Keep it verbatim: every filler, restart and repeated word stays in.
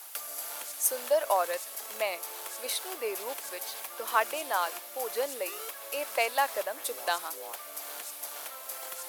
ਸੁੰਦਰ ਔਰਤ, ਮੈਂ ਵਿਸ਼ਨੂੰ ਦੇ ਰੂਪ ਵਿੱਚ ਤੁਹਾਡੇ ਨਾਲ ਭੋਜਨ ਲਈ ਇਹ ਪਹਿਲਾ ਕਦਮ ਚੁੱਕਦਾ ਹਾਂ।